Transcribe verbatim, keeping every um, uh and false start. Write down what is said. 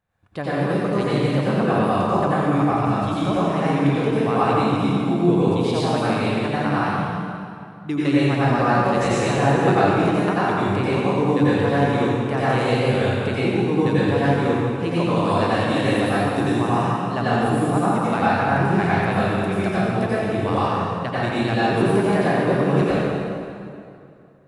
Trang web có thể dễ dàng trong làm ở trong năm mươi hoặc chỉ có hai mươi kết quả để tìm kiếm Google chỉ sau vài ngày đăng tải. Điều này hoàn toàn có thể xảy ra với bạn biết cách áp dụng cái kéo Google Radio, K T R, cái kéo Google Radio, hay còn gọi là tỷ lệ phản ứng tự hóa, là một phương pháp giúp bạn bán hàng và người gặp một cách hiệu quả, đặc biệt là đối với các trang web mới